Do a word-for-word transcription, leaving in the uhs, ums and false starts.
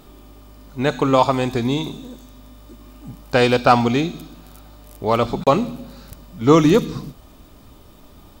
nekkul loo xamante ni tey la tàmbali wala fu kon loolu yëpp